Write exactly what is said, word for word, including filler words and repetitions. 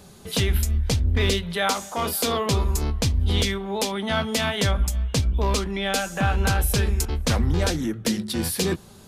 Chief Peja Kosoro Yiwo Nyamiayo Onya Danase Kamia ye beaches